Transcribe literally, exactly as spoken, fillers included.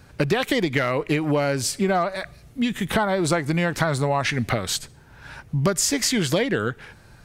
A decade ago, it was, you know, you could kind of, it was like the New York Times and the Washington Post. But six years later,